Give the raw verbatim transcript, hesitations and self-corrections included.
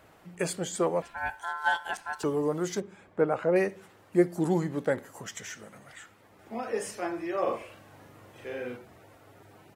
اسمش صحبت صداگانه بشه. بالاخره یک گروهی بودن که کشته شدن همشون. ما اسفندیار که